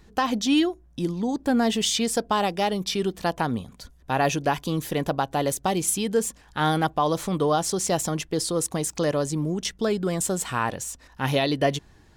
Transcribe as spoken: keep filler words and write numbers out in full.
tardio e luta na justiça para garantir o tratamento. Para ajudar quem enfrenta batalhas parecidas, a Ana Paula fundou a Associação de Pessoas com Esclerose Múltipla e Doenças Raras. A realidade